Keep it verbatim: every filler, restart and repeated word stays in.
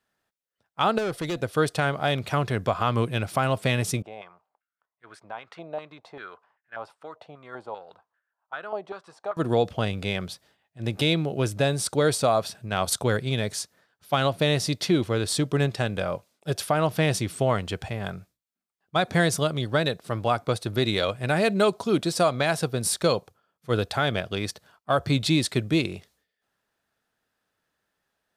I'll never forget the first time I encountered Bahamut in a Final Fantasy game. It was nineteen ninety-two, and I was fourteen years old. I'd only just discovered role-playing games, and the game was then Squaresoft's, now Square Enix, Final Fantasy two for the Super Nintendo. It's Final Fantasy four in Japan. My parents let me rent it from Blockbuster Video, and I had no clue just how massive in scope, for the time at least, R P Gs could be.